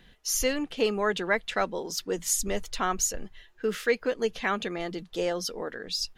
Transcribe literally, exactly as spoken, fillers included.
Soon came more direct troubles with Smith-Thompson, who frequently countermanded Gale's orders.